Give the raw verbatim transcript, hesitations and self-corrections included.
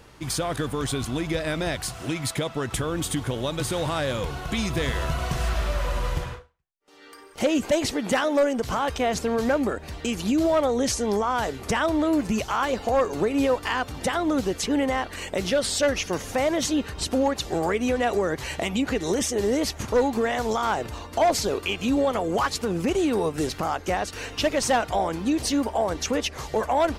League Soccer versus Liga M X. Leagues Cup returns to Columbus, Ohio. Be there. Hey, thanks for downloading the podcast. And remember, if you want to listen live, download the iHeartRadio app, download the TuneIn app, and just search for Fantasy Sports Radio Network, and you can listen to this program live. Also, if you want to watch the video of this podcast, check us out on YouTube, on Twitch, or on